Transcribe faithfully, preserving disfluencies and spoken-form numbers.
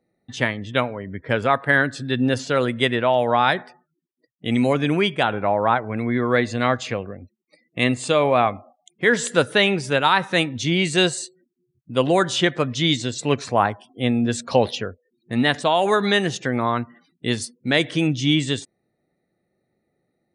change, don't we? Because our parents didn't necessarily get it all right any more than we got it all right when we were raising our children. And so uh, here's the things that I think Jesus, the Lordship of Jesus looks like in this culture. And that's all we're ministering on, is making Jesus